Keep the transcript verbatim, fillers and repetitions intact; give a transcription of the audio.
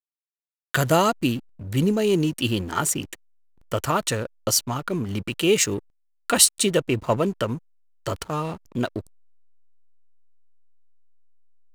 कदापि विनिमयनीतिः नासीत्, तथा च अस्माकं लिपिकेषु कश्चिदपि भवन्तं तथा न उक्तम्।